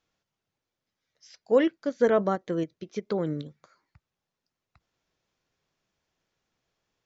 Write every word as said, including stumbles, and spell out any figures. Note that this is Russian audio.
Сколько зарабатывает пятитонник?